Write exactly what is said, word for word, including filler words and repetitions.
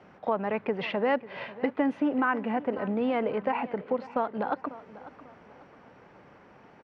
ومراكز الشباب بالتنسيق مع الجهات الأمنية لإتاحة الفرصة لأكبر